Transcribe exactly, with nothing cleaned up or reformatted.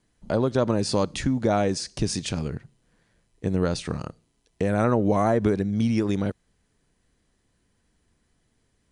I looked up and I saw two guys kiss each other in the restaurant. And I don't know why, but immediately my